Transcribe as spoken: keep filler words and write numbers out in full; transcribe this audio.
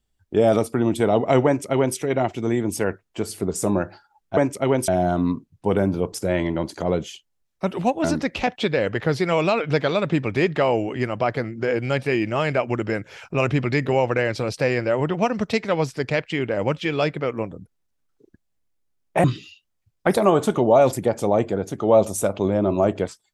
Yeah, that's pretty much it. I, I went I went straight after the Leaving Cert just for the summer. I went I went um but ended up staying and going to college. And what was um, it that kept you there? Because, you know, a lot of like a lot of people did go, you know, back in, the, in nineteen eighty-nine, that would have been a lot of people did go over there and sort of stay in there. What, what in particular was it that kept you there? What did you like about London? Um, I don't know. It took a while to get to like it. It took a while to settle in and like it.